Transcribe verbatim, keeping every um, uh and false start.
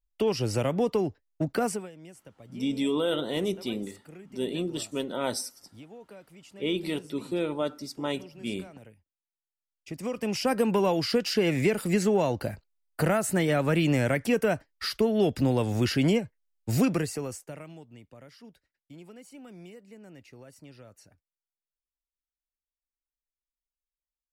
тоже заработал, указывая место падения. Did you learn anything? The Englishman asked, eager to hear what this might be. Четвертым шагом была ушедшая вверх визуалка. Красная аварийная ракета, что лопнула в вышине, выбросила старомодный парашют и невыносимо медленно начала снижаться.